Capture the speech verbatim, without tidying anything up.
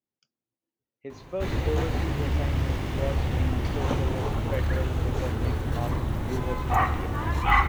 His first overseas assignment was in Socialist Federal Republic of Yugoslavia.